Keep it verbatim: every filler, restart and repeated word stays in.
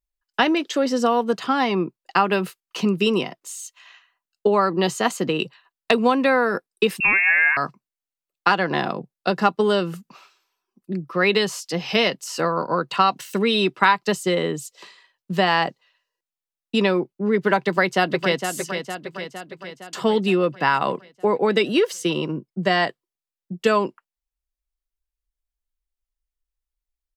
I make choices all the time out of convenience or necessity. I wonder if there are, I don't know, a couple of greatest hits or, or top three practices that, you know, reproductive rights advocates, advocates, advocates, advocates told you about, or, or that you've seen that don't